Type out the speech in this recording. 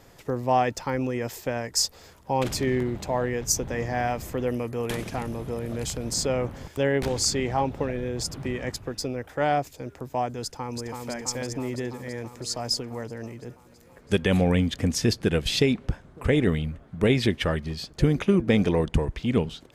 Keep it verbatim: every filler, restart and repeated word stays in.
to provide timely effects onto targets that they have for their mobility and counter-mobility missions. So they're able to see how important it is to be experts in their craft and provide those timely effects as needed and precisely where they're needed. The demo range consisted of shape, cratering, brazier charges to include Bangalore torpedoes,